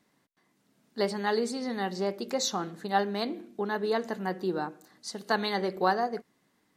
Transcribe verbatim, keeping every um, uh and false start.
Les anàlisis energètiques són, finalment, una via alternativa, certament adequada de comunicació.